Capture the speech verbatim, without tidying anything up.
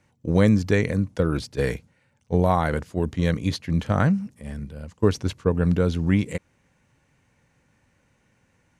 Wednesday and Thursday, live at four p.m. Eastern Time. And, uh, of course, this program does re